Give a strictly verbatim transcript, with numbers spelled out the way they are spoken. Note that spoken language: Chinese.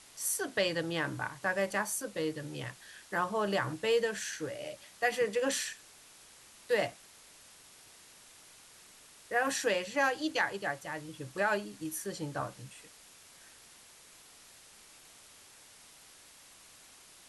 四杯的面吧，大概加四杯的面，然后两杯的水，但是这个水，对，然后水是要一点一点加进去，不要一一次性倒进去。